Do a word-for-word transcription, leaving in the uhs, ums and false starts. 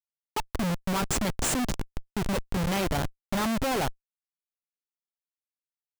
once met a sympathetic neighbour, an umbrella.